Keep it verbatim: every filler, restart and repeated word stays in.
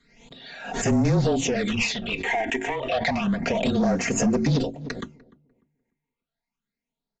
The new Volkswagen should be practical, economical, and large within the Beetle.